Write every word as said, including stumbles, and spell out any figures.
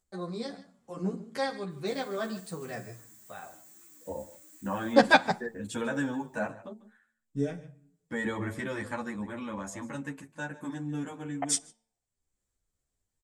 la comida o nunca volver a probar el chocolate. Wow. Oh, no, a mí el chocolate me gusta harto. ¿Ya? Yeah. Pero prefiero dejar de comerlo para siempre antes que estar comiendo brócoli.